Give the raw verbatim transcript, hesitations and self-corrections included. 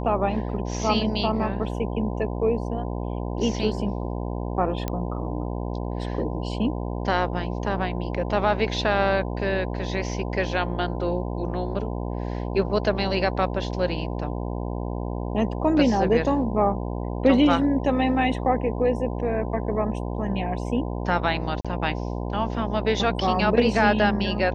está bem, porque Sim, realmente está-me a amiga. aparecer aqui muita coisa e tu Sim. assim paras com calma as coisas, sim? Tá bem, tá bem, amiga. Estava a ver que, já, que, que a Jéssica já me mandou o número. Eu vou também ligar para a pastelaria então, É de para combinado, saber. então vá. Depois Então vá. diz-me também mais qualquer coisa para, para acabarmos de planear, sim? Tá bem, amor, tá bem. Então vá, uma Então vá, beijoquinha. um Obrigada, beijinho. amiga.